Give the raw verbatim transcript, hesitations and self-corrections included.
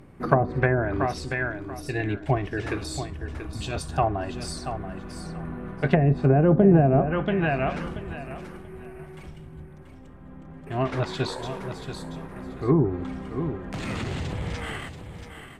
Cross barons, Cross barons at any point, or pointer, pointer, just Hell Knights. Just Hell Knights. Okay, so that opened that up. That opened that up. You know what? Let's just, let's just. Ooh, ooh.